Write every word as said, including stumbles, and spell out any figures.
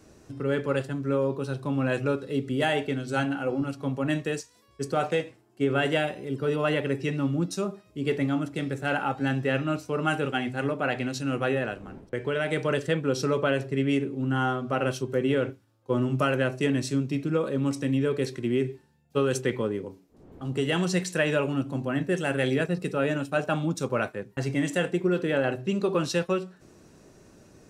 Probé, por ejemplo, cosas como la Slot A P I, que nos dan algunos componentes. Esto hace que vaya, el código vaya creciendo mucho y que tengamos que empezar a plantearnos formas de organizarlo para que no se nos vaya de las manos. Recuerda que, por ejemplo, solo para escribir una barra superior con un par de acciones y un título hemos tenido que escribir todo este código. Aunque ya hemos extraído algunos componentes, la realidad es que todavía nos falta mucho por hacer. Así que en este artículo te voy a dar cinco consejos